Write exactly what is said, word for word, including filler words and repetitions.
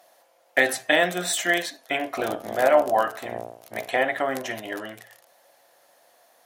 Its industries include metalworking, mechanical engineering,